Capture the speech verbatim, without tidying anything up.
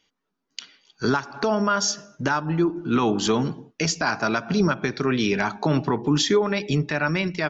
La Thomas W. Lawson è stata la prima petroliera con propulsione interamente a